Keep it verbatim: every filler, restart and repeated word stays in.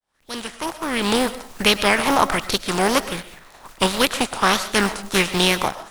When the things were removed, they brought him a particular liquor, of which request them to give me a glass.